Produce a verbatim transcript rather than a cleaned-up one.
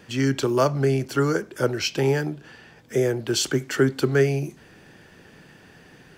You to love me through it, understand, and to speak truth to me.